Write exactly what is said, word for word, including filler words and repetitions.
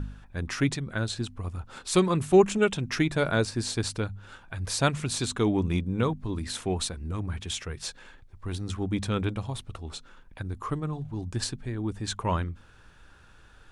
and treat him as his brother. Some unfortunate and treat her as his sister, and San Francisco will need no police force and no magistrates. The prisons will be turned into hospitals, and the criminal will disappear with his crime.